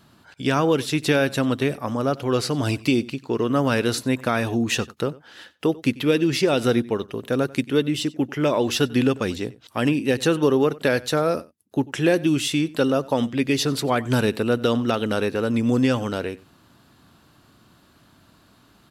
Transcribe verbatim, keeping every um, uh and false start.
या वर्षीच्या याच्यामध्ये आम्हाला थोडंसं माहिती आहे की कोरोना व्हायरसने काय होऊ शकतं, तो कितव्या दिवशी आजारी पडतो, त्याला कितव्या दिवशी कुठलं औषध दिलं पाहिजे आणि याच्याचबरोबर त्याच्या कुठल्या दिवशी त्याला कॉम्प्लिकेशन्स वाढणार आहे, त्याला दम लागणार आहे, त्याला निमोनिया होणार आहे.